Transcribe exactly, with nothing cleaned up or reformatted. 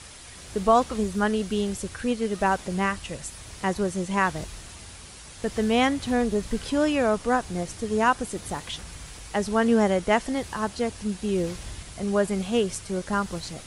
the bulk of his money being secreted about the mattress, as was his habit. But the man turned with peculiar abruptness to the opposite section, as one who had a definite object in view and was in haste to accomplish it.